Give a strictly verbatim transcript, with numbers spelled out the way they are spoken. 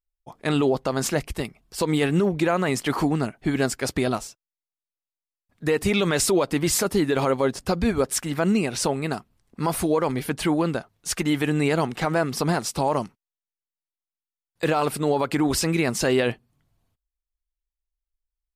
en låt av en släkting som ger noggranna instruktioner hur den ska spelas. Det är till och med så att i vissa tider har det varit tabu att skriva ner sångerna. Man får dem i förtroende. Skriver du ner dem kan vem som helst ta dem. Ralf Novak Rosengren säger: